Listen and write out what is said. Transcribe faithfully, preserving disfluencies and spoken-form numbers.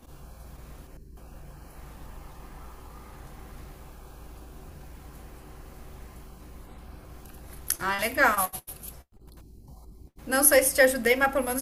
Ah, legal. Não sei se te ajudei, mas pelo menos